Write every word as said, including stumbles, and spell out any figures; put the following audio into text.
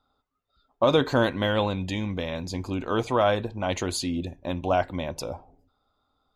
Other current Maryland doom bands include Earthride, Nitroseed, and Black Manta.